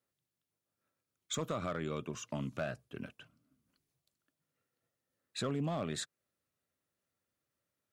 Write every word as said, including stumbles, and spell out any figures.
Sotaharjoitus on päättynyt. Se oli maalis